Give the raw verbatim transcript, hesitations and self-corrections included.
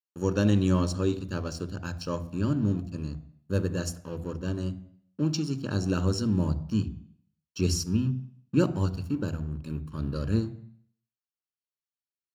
آوردن نیازهایی که توسط اطرافیان ممکنه و به دست آوردن اون چیزی که از لحاظ مادی، جسمی یا عاطفی برامون امکان داره